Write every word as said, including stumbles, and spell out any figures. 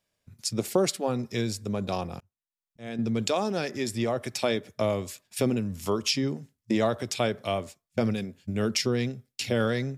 So the first one is the Madonna. And the Madonna is the archetype of feminine virtue, the archetype of feminine nurturing, caring,